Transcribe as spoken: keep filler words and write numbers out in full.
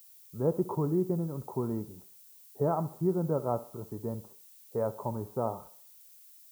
Werte Kolleginnen und Kollegen, Herr amtierender Ratspräsident, Herr Kommissar!